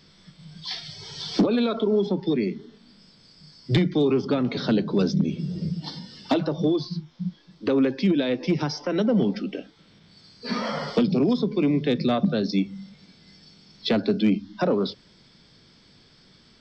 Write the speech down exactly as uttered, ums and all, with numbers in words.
ولې لا تر اوسه پورې دوی په ارزګان کې خلک وزني؟ هلته خو اوس دولتي ولایتي هسته نه ده موجوده، بل تر اوسه پورې موږ ته اطلاعات راځي چې هلته دوی هره ورځ